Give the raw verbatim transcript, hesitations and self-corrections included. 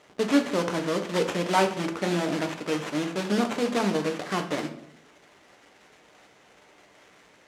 The jigsaw puzzle to which he had likened criminal investigations was not so jumbled as it had been.